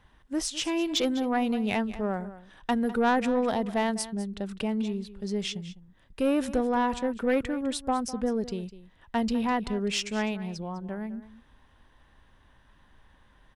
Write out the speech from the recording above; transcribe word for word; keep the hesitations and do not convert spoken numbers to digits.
This change in the reigning emperor and the gradual advancement of Genji's position gave the latter greater responsibility, and he had to restrain his wandering.